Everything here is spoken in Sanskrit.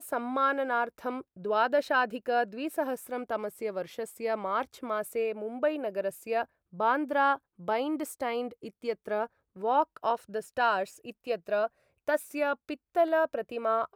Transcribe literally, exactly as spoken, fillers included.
सम्माननार्थं द्वादशाधिक द्विसहस्रं तमस्य वर्षस्य मार्च् मासे मुम्बै नगरस्य बान्द्रा बैण्ड्स्टैण्ड् इत्यत्र वॉक् ऑफ् द स्टार्स् इत्यत्र तस्य पित्तल प्रतिमा